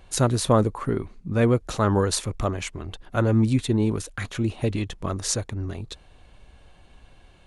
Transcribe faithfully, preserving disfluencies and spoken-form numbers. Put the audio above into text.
satisfy the crew. They were clamorous for punishment, and a mutiny was actually headed by the second mate.